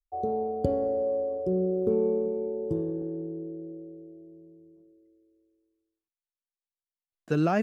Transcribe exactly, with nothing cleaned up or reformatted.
The life